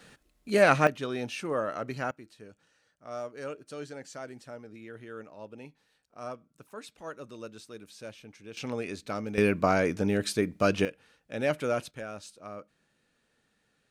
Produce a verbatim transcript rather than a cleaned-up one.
Yeah, hi, Jillian. Sure, I'd be happy to. Uh, it- it's always an exciting time of the year here in Albany. Uh, the first part of the legislative session traditionally is dominated by the New York State budget, and after that's passed, uh,